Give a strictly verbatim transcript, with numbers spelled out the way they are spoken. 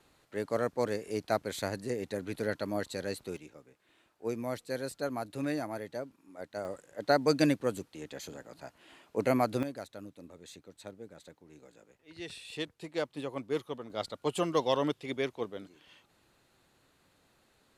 Spray করার পরে এই তাপের সাহায্যে এটার ভিতরে একটা ময়েশ্চারাইজ তৈরি হবে। ওই ময়েশ্চারাইজটার মাধ্যমেই আমার এটা একটা একটা বৈজ্ঞানিক প্রযুক্তি, এটা সোজা কথা। ওটার মাধ্যমে গাছটা নতুনভাবে শিকড় ছাড়বে, গাছটা কুড়ি গজাবে। এই যে শেড থেকে আপনি যখন বের করবেন গাছটা, প্রচণ্ড গরমের থেকে বের করবেন,